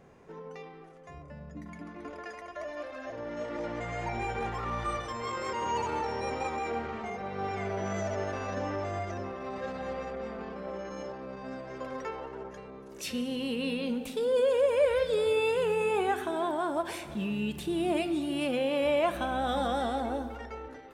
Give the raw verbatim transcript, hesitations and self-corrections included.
晴天也好，雨天也好，